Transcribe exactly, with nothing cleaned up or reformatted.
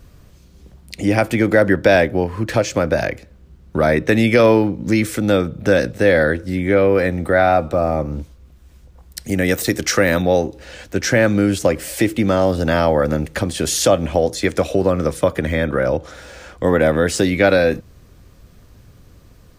you have to go grab your bag. Well, who touched my bag? Right? Then you go leave from the, the there. You go and grab, um, you know, you have to take the tram. Well, the tram moves like fifty miles an hour and then comes to a sudden halt. So you have to hold onto the fucking handrail or whatever. So you got to